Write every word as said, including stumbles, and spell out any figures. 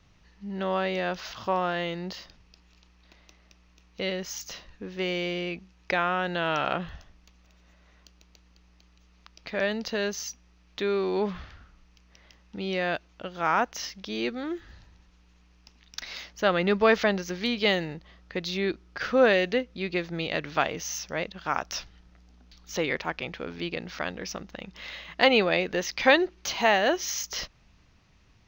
neuer Freund ist Veganer. Könntest du mir Rat geben? So, my new boyfriend is a vegan. Could you, could you give me advice, right? Rat. Say you're talking to a vegan friend or something. Anyway, this könntest